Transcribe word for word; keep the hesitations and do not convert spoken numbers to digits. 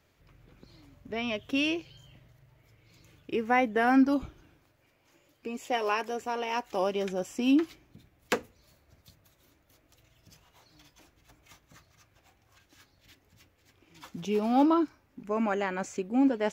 Vem aqui e vai dando pinceladas aleatórias assim. De uma, vamos olhar na segunda dessa